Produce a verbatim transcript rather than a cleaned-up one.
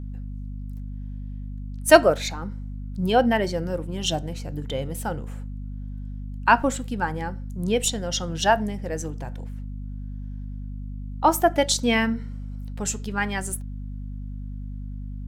Co gorsza, nie odnaleziono również żadnych śladów Jamesonów, a poszukiwania nie przynoszą żadnych rezultatów. Ostatecznie poszukiwania zostały